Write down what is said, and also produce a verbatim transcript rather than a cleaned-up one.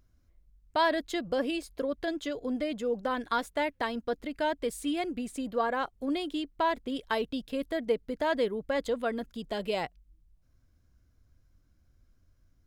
भारत च बही स्त्रोतन च उं'दे जोगदान आस्तै टाइम पत्रिका ते सी.ऐन्न.बी.सी. द्वारा उ'नें गी भारती आई.टी. खेतर दे पिता दे रूपै च वर्णत कीता गेआ ऐ।